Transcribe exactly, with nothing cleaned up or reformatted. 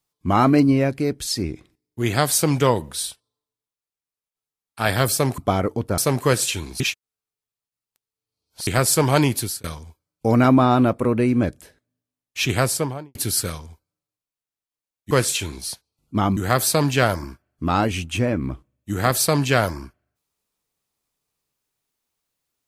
Máme nějaké psy. We have some dogs. I have some pár otázek. Some questions. She has some honey to sell. Ona má na prodej med. She has some honey to sell. Questions. Mám. You have some jam. Máš džem. You have some jam.